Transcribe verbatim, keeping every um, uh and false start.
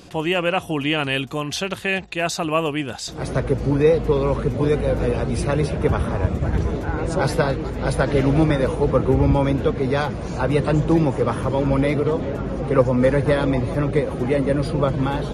podía ver a Julián, el conserje que ha salvado vidas. Hasta que pude, todos los que pude avisarles y que bajaran. Hasta, hasta que el humo me dejó, porque hubo un momento que ya había tanto humo que bajaba humo negro, que los bomberos ya me dijeron que Julián, ya no subas más.